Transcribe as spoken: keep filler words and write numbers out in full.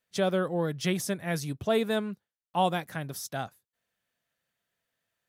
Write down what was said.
each other or adjacent as you play them, all that kind of stuff.